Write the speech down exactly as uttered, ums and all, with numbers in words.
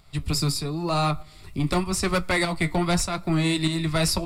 para o seu celular. Então você vai pegar o que? Conversar com ele, ele vai soltar